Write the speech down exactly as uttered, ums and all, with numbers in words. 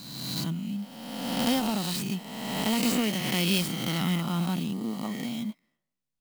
Sanoin. Aja varovasti. Äläkä soita tai viestittele ainakaan pariin kuukauteen.